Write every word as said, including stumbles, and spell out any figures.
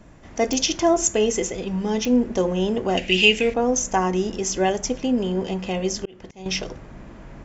The digital space is an emerging domain where behavioural study is relatively new and carries great potential.